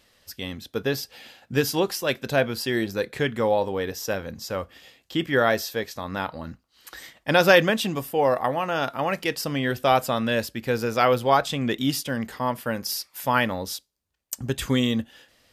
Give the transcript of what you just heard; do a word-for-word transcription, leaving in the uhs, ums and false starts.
games. But this this looks like the type of series that could go all the way to seven. So keep your eyes fixed on that one. And as I had mentioned before, I wanna I wanna get some of your thoughts on this, because as I was watching the Eastern Conference Finals between